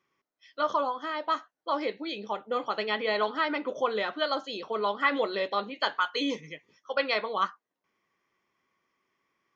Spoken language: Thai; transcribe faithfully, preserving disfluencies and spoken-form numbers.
แล้วเขาร้องไห้เปล่า? เราเห็นผู้หญิงขอ โดนขอแต่งงานทีไรร้องไห้แม่งทุกคนเลยอะ เพื่อนเรา สี่ คนร้องไห้หมดเลยตอนที่จัดปาร์ตี อย่างเงี้ย เขาเป็นไงบ้างวะ?